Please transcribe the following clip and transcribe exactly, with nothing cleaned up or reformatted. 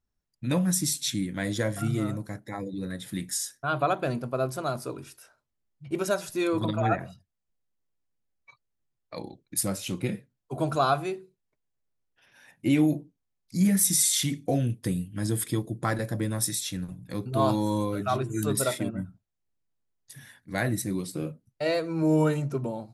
Não assisti, mas já vi ele no Aham. catálogo da Netflix. Ah, vale a pena, então pode adicionar na sua lista. E você assistiu o Vou dar uma Conclave? olhada. Oh, você assistiu o quê? O Conclave? Eu ia assistir ontem, mas eu fiquei ocupado e acabei não assistindo. Eu Nossa, tô de vale olho super nesse a pena. filme. Vale? Você gostou? É muito bom.